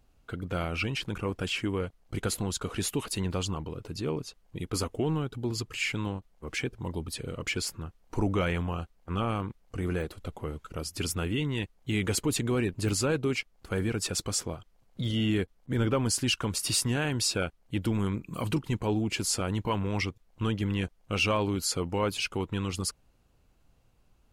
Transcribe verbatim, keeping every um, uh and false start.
когда женщина кровоточивая прикоснулась ко Христу, хотя не должна была это делать, и по закону это было запрещено, вообще это могло быть общественно поругаемо, она проявляет вот такое как раз дерзновение, и Господь ей говорит: «Дерзай, дочь, твоя вера тебя спасла». И иногда мы слишком стесняемся и думаем: а вдруг не получится, а не поможет. Многие мне жалуются: батюшка, вот мне нужно